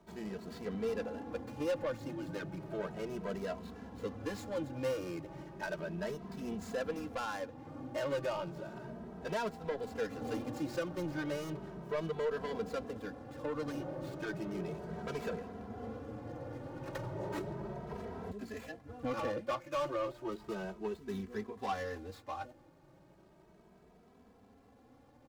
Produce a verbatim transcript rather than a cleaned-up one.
Studios to see them made out of that. But K F R C was there before anybody else. So this one's made out of a nineteen seventy-five Eleganza. And now it's the mobile Sturgeon. So you can see some things remain from the motorhome and some things are totally Sturgeon unique. Let me show you. Position. Okay. Uh, Doctor Don Rose was the was the frequent flyer in this spot.